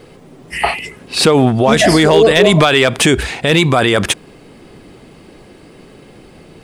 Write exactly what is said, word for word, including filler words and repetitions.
So why should we hold anybody up to anybody up to